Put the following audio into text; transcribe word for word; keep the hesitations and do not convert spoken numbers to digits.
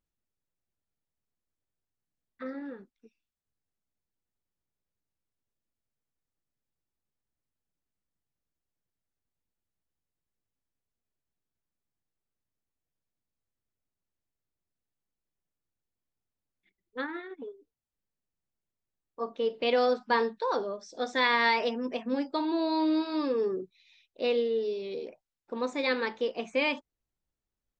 Ah, ah, ok, pero van todos. O sea, es, es muy común el, ¿cómo se llama? Que ese